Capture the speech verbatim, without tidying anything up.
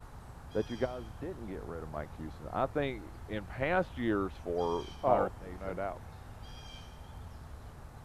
that you guys didn't get rid of Mike Houston. I think in past years for Fire oh, Nation, no doubt.